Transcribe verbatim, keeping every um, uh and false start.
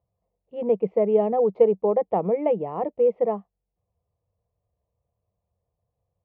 இன்னைக்கு சரியான உச்சரிப்போட தமிழ்ல யார் பேசுறா?